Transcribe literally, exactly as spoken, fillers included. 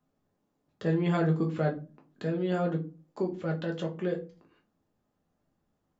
Tell me how to cook frat. Tell me how to cook prata chocolate.